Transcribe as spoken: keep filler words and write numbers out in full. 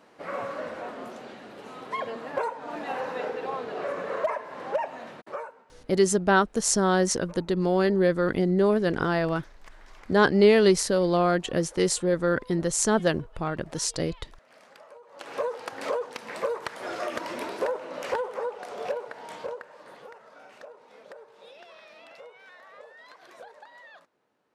It is about the size of the Des Moines River in northern Iowa, not nearly so large as this river in the southern part of the state.